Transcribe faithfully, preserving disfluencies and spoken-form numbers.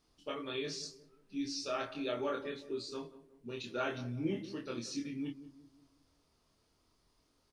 paranaenses, que, que agora tem à disposição uma entidade muito fortalecida e muito